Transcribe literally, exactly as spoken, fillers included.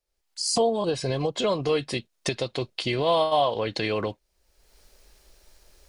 そうですね。もちろんドイツ行ってた時は、割とヨーロッ